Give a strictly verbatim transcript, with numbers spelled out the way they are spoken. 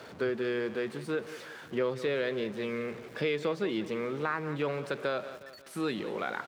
对对对对，就是有些人已经可以说是已经滥用这个自由了啦。